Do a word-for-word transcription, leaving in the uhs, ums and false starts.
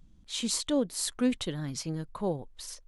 She stood scrutinizing a corpse.